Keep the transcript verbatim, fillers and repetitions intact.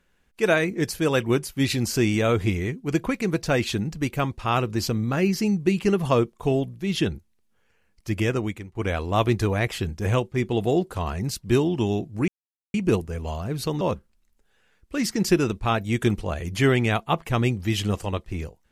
G'day, it's Phil Edwards, Vision C E O here, with a quick invitation to become part of this amazing beacon of hope called Vision. Together we can put our love into action to help people of all kinds build or rebuild their lives on God. Please consider the part you can play during our upcoming Vision-a-thon appeal.